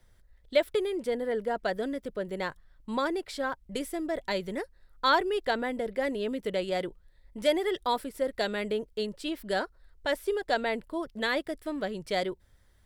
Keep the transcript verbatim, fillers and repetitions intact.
Lieutenant జనరల్గా పదోన్నతి పొందిన మానెక్ షా డిసెంబర్ ఐదున army కమాండర్గా నియమితుడయ్యారు, general officer commanding in చీఫ్గా పశ్చిమ కమాండ్కు నాయకత్వం వహించారు.